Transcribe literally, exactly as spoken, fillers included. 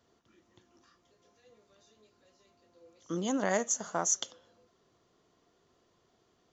мне нравится хаски